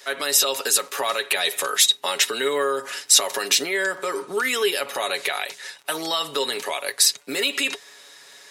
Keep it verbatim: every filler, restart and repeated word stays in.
I describe myself as a product guy first. Entrepreneur, software engineer, but really a product guy. I love building products. Many people